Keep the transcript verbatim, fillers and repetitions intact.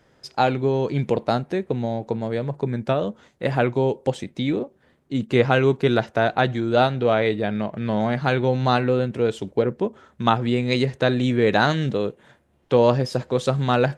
algo importante, como, como habíamos comentado, es algo positivo y que es algo que la está ayudando a ella, no, no es algo malo dentro de su cuerpo, más bien ella está liberando todas esas cosas malas